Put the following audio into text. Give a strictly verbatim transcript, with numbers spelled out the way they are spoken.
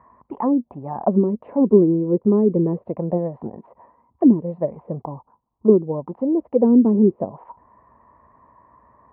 The idea of my troubling you with my domestic embarrassments. The matter's very simple. Lord Warburton must get on by himself.